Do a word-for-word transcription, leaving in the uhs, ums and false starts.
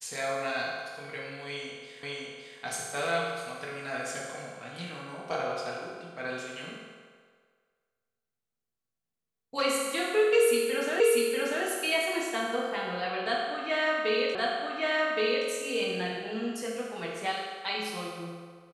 sea una costumbre muy muy aceptada, pues no termina de ser como dañino, ¿no? Para la salud y para el riñón. Pues yo creo que sí, pero ¿sabes? Sí, pero ¿sabes qué? Ya se me está antojando. La verdad voy a ver, la verdad voy a ver si en algún centro comercial hay soyu.